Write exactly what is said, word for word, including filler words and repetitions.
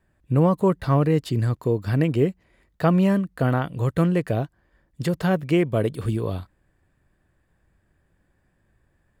ᱱᱚᱣᱟ ᱠᱚ ᱴᱷᱟᱣᱨᱮ ᱪᱤᱱᱦᱟᱹ ᱠᱚ ᱜᱷᱟᱱᱮ ᱜᱮ ᱠᱟᱹᱢᱤᱭᱟᱱ ᱠᱟᱬᱟᱜ ᱜᱷᱚᱴᱚᱱ ᱞᱮᱠᱟ ᱡᱚᱛᱷᱟᱛ ᱜᱮ ᱵᱟᱹᱲᱤᱡ ᱦᱩᱭᱩᱜᱼᱟ ᱾